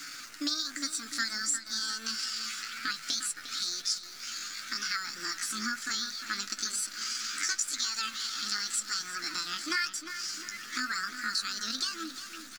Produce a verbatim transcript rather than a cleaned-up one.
May include some photos in my Facebook page on how it looks, and hopefully when I put these clips together, it'll explain a little bit better. If not, oh well, I'll try to do it again.